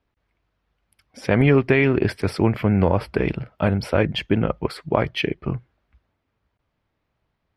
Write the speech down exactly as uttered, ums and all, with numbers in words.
Samuel Dale ist der Sohn von North Dale, einem Seidenspinner aus Whitechapel.